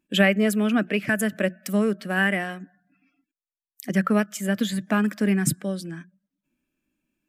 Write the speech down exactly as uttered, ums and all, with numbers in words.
Že aj dnes môžeme prichádzať pred tvoju tvár a, a ďakovať ti za to, že si Pán, ktorý nás pozná.